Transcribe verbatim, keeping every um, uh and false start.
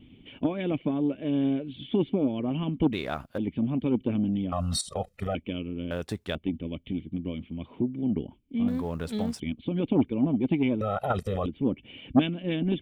Ja, i alla fall eh, så svarar han på det. Liksom, han tar upp det här med nyans och verkar eh, tycka att det inte har varit tillräckligt med bra information då mm. angående sponsringen. Mm. Som jag tolkar honom. Jag tycker hela ärligt det var lite svårt. Men eh, nu